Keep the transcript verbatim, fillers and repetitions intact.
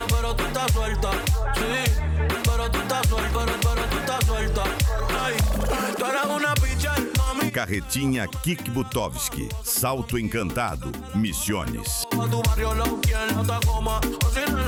pero tú estás suelta. Sí, pero tú estás suelta, pero, pero tú estás suelta. Ay, tú eres una picha, mami. Carretinha Kik Butovski, Salto Encantado, Misiones.